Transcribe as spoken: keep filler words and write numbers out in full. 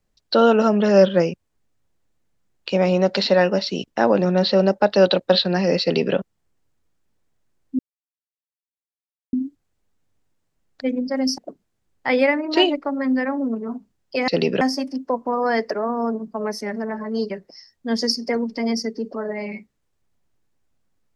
Todos los hombres del rey, que imagino que será algo así. Ah, bueno, una segunda parte de otro personaje de ese libro. Qué interesante. Ayer a mí me Sí, recomendaron uno que era ese libro. así tipo Juego de Tronos, como El Señor de los Anillos. No sé si te gustan ese tipo de,